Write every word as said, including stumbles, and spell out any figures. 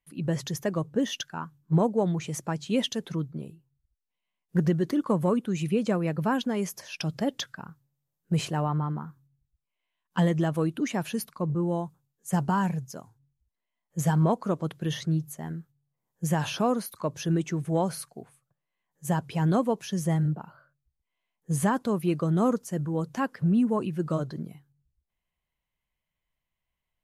i bez czystego pyszczka mogło mu się spać jeszcze trudniej. Gdyby tylko Wojtuś wiedział, jak ważna jest szczoteczka, myślała mama. Ale dla Wojtusia wszystko było za bardzo. Za mokro pod prysznicem, za szorstko przy myciu włosków, za pianowo przy zębach. Za to w jego norce było tak miło i wygodnie.